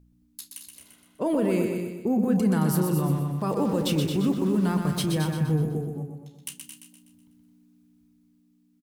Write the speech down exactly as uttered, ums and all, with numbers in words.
O nwere ugwu dị n'azụ ụlọ m. Kwa ụbọchị kpụrụkpụrụ na-akwachi ya bụ